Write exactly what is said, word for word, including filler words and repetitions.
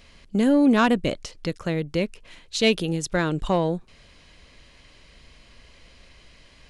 "No, not a bit," declared Dick, shaking his brown poll.